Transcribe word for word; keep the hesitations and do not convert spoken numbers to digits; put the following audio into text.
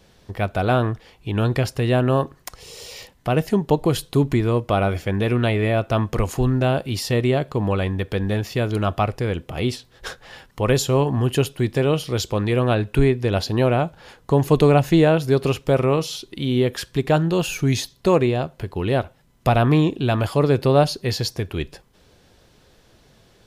en catalán y no en castellano parece un poco estúpido para defender una idea tan profunda y seria como la independencia de una parte del país. Por eso, muchos tuiteros respondieron al tuit de la señora con fotografías de otros perros y explicando su historia peculiar. Para mí, la mejor de todas es este tuit.